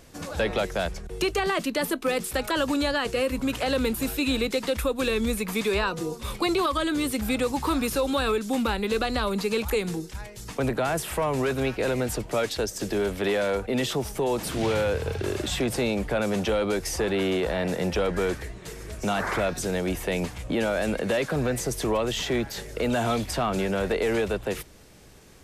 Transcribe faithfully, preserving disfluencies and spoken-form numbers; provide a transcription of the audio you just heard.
Like like that. Titalati ta spreads taqala kunyakata i-rhythmic elements ifikile itekutethwebula music video yabo. Kwendiwa kwalo music video kukhombisa umoya welubumbano lebanawo njengeliqembu. When the guys from Rhythmic Elements approached us to do a video, initial thoughts were shooting kind of in Joburg City and in Joburg nightclubs and everything, you know, and they convinced us to rather shoot in their hometown, you know, the area that they